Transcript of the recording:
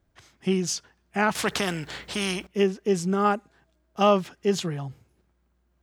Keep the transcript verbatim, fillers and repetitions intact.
He's African. He is, is not of Israel.